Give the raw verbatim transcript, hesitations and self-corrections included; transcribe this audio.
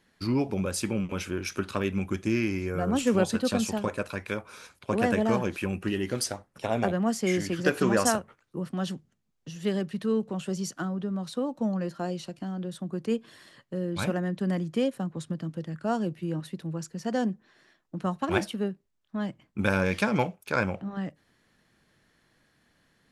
jour, bon bah c'est bon, moi je, vais- je peux le travailler de mon côté et Bah, euh, moi, je le souvent vois ça plutôt tient comme sur ça. trois quatre accords, trois Ouais, quatre voilà. accords et puis on peut y aller comme ça, Ah ben carrément. moi, Je c'est suis c'est tout à fait exactement ouvert à ça. ça. Ouf, Moi, je, je verrais plutôt qu'on choisisse un ou deux morceaux, qu'on les travaille chacun de son côté euh, sur Ouais, la même tonalité, enfin qu'on se mette un peu d'accord, et puis ensuite on voit ce que ça donne. On peut en reparler si ouais, tu veux. Ouais, bah carrément, carrément. ouais.